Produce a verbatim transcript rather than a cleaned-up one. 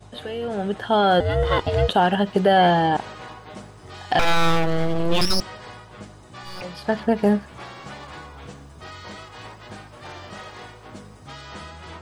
شوية ومامتها شعرها كده. آم، مش فاكرة كده.